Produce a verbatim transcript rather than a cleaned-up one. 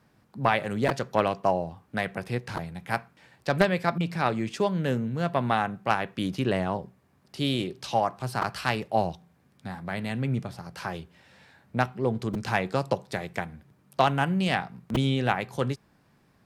ใบอนุญาตจากกลต.ในประเทศไทยนะครับจำได้ไหมครับมีข่าวอยู่ช่วงหนึ่งเมื่อประมาณปลายปีที่แล้วที่ถอดภาษาไทยออกนะ Binance ไม่มีภาษาไทยนักลงทุนไทยก็ตกใจกันตอนนั้นเนี่ยมีหลายคนที่